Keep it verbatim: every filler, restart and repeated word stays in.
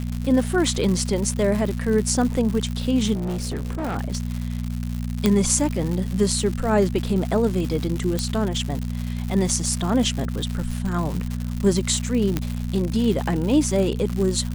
In the first instance, there had occurred something which occasioned me surprise. In the second, this surprise became elevated into astonishment, and this astonishment was profound, was extreme. Indeed, I may say it was